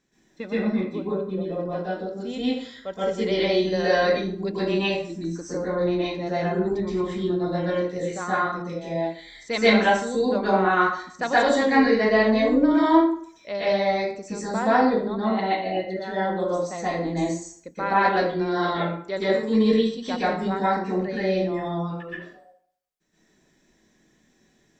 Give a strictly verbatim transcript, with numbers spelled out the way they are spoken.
Se vuoi un tipo di film l'ho guardato così, forse direi il, il buco di Netflix, probabilmente era l'ultimo film davvero interessante che sembra assurdo, ma stavo cercando di vederne uno eh, che se non sbaglio il nome è The Triangle of Sadness, che parla di, una, di alcuni ricchi che ha vinto anche un premio.